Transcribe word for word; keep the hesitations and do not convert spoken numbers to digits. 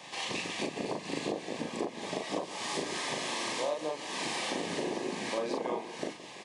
Ладно, возьмем.